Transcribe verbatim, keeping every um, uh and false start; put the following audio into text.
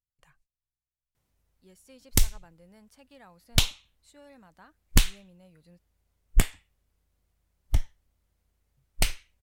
예스이십사가 만드는 책이라웃은 수요일마다 유혜민의 요즘